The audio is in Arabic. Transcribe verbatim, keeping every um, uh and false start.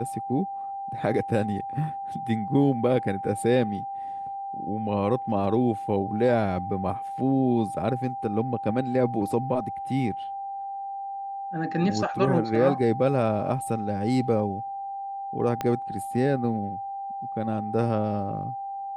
كلاسيكو دي حاجة تانية. دي نجوم بقى، كانت أسامي ومهارات معروفة ولعب محفوظ، عارف انت اللي هم كمان لعبوا قصاد بعض كتير. انا كان نفسي وتروح احضرهم الريال صراحه. جايبه لها أحسن لعيبة و... وراح جابت كريستيانو، وكان عندها